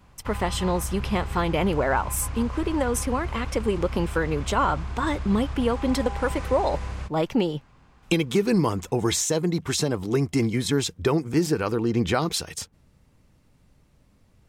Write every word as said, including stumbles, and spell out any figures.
Professionals you can't find anywhere else, including those who aren't actively looking for a new job, but might be open to the perfect role, like me. In a given month, over seventy percent of LinkedIn users don't visit other leading job sites.